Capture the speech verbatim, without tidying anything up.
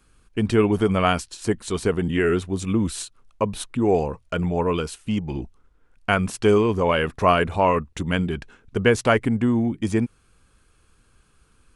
until within the last six or seven years was loose, obscure, and more or less feeble. And still, though I have tried hard to mend it, the best I can do is in